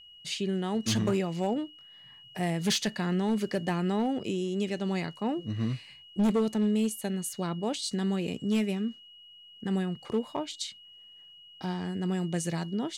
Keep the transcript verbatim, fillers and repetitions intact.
silną, przebojową, mhm. wyszczekaną, wygadaną i nie wiadomo jaką. Mhm. Nie było tam miejsca na słabość, na moje nie wiem, na moją kruchość, na moją bezradność.